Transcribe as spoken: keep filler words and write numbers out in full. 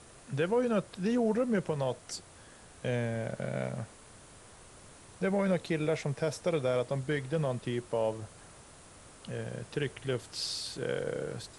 Det var ju något, det gjorde de ju på något. Eh, det var ju några killar som testade där att de byggde någon typ av eh, trycklufts eh,